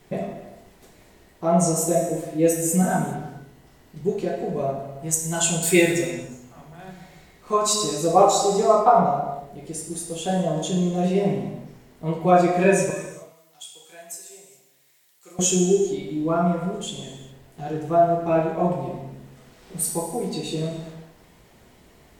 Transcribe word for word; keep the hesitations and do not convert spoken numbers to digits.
Nie. Pan zastępów jest z nami. Bóg Jakuba jest naszą twierdzą. Chodźcie, zobaczcie dzieła Pana, jakie spustoszenia on czyni na ziemi. On kładzie kres wojny, aż po krańce ziemi. Kruszy łuki i łamie włócznie, a rydwany pali ogniem. Uspokójcie się